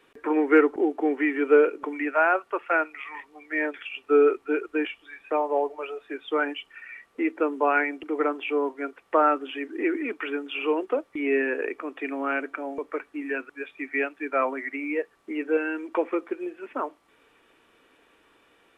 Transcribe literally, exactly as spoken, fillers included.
promover o convívio da comunidade, passando os momentos de, de, de exposição de algumas associações e também do grande jogo entre padres e, e, e presidentes de junta e, e continuar com a partilha deste evento e da alegria e da confraternização.